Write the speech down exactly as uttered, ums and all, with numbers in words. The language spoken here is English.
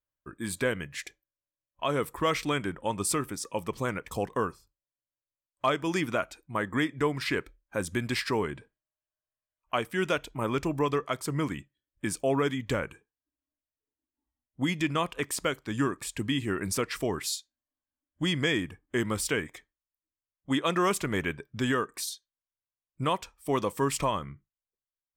is damaged. I have crash-landed on the surface of the planet called Earth. I believe that my great dome ship has been destroyed. I fear that my little brother Aximili is already dead. We did not expect the Yeerks to be here in such force. We made a mistake. We underestimated the Yeerks. Not for the first time.